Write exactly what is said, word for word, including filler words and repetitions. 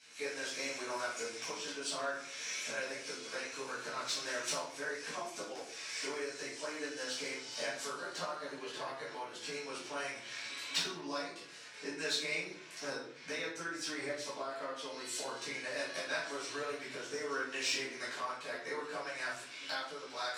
In this game, we don't have to push it as hard, and I think that the Vancouver Canucks in there felt very comfortable the way that they played in this game. And for Tonga, who was talking about his team was playing too light in this game, uh, they had thirty-three hits, the Blackhawks only fourteen, and, and that was really because they were initiating the contact. They were coming after, after the Blackhawks.